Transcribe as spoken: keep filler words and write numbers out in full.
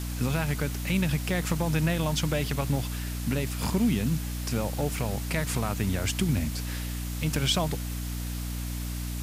Het was eigenlijk het enige kerkverband in Nederland zo'n beetje wat nog bleef groeien, terwijl overal kerkverlating juist toeneemt. Interessant